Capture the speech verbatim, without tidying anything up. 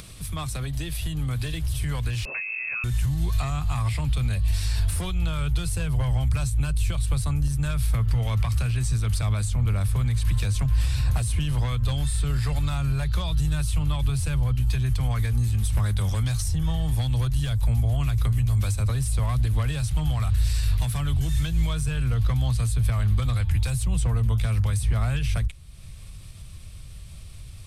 neuf mars avec des films, des lectures, des de tout à Argentonnay. Faune de Sèvres remplace Nature soixante-dix-neuf pour partager ses observations de la faune. Explication à suivre dans ce journal. La coordination Nord de Sèvres du Téléthon organise une soirée de remerciements vendredi à Combran. La commune ambassadrice sera dévoilée à ce moment-là. Enfin, le groupe Mesdemoiselles commence à se faire une bonne réputation sur le bocage bressuirais. Chaque